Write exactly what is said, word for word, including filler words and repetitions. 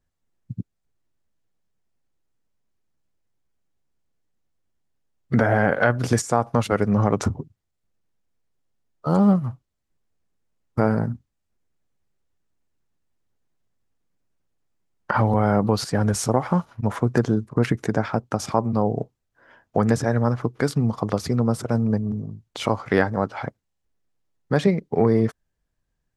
ده قبل الساعة اتناشر النهاردة. اه. ف- هو بص، يعني الصراحة المفروض البروجكت ده حتى أصحابنا و... والناس اللي معانا في القسم مخلصينه مثلا من شهر يعني ولا حاجة. ماشي.